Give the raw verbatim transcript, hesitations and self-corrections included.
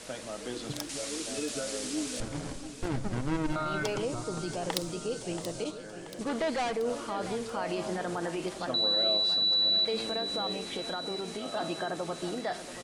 Thank my business. ಈ ವೇಳೆ ಸುದ್ದಿಗಾರರೊಂದಿಗೆ ವೆಂಕಟೇಶ್ ಗುಡ್ಡೆಗಾಡು ಹಾಗೂ ಹಾಡಿಯ ಜನರ ಮನವಿಗೆ ಸ್ಪಂದಿಸಿದರು. ಸಿದ್ದೇಶ್ವರ ಸ್ವಾಮಿ ಕ್ಷೇತ್ರಾಭಿವೃದ್ಧಿ ಪ್ರಾಧಿಕಾರದ ವತಿಯಿಂದ